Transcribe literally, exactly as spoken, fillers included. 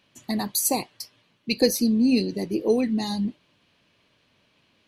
and upset because he knew that the old man